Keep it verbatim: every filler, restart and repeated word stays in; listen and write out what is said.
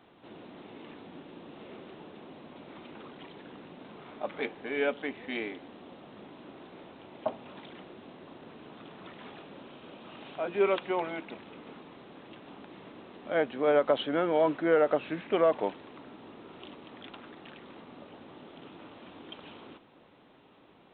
A peixe, a peixe. A direzione nyt. Eh, tu vois la casse même, on enculer la casse juste là quoi.